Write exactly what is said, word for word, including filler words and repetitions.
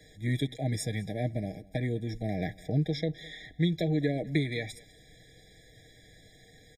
gyűjtött, ami szerintem ebben a periódusban a legfontosabb, mint ahogy a bé vé es